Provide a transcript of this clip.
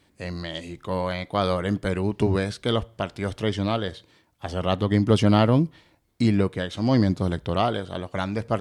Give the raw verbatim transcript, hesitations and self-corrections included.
En México, en Ecuador, en Perú, tú ves que los partidos tradicionales hace rato que implosionaron y lo que hay son movimientos electorales. O sea, los grandes partidos